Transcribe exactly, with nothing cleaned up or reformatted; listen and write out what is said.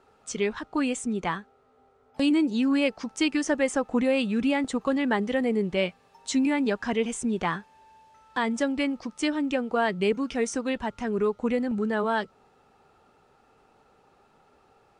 지를 확고히 했습니다. 저희는 이후에 국제교섭에서 고려에 유리한 조건을 만들어내는데 중요한 역할을 했습니다. 안정된 국제 환경과 내부 결속을 바탕으로 고려는 문화와